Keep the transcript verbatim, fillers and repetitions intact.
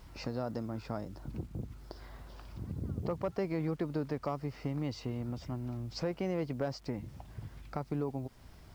शहजाद अहमद शाहिद तो पता है कि यूट्यूब के उत्ते काफ़ी फेमस है, मसलन सराइकियां दे विच बेस्ट है, काफ़ी लोगों को